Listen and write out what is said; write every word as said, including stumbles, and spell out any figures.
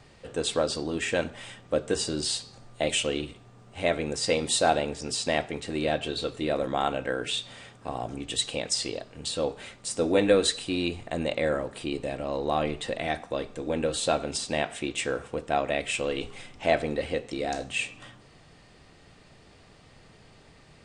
this resolution, but this is actually having the same settings and snapping to the edges of the other monitors. Um, you just can't see it. And so it's the Windows key and the arrow key that'll allow you to act like the Windows seven snap feature without actually having to hit the edge.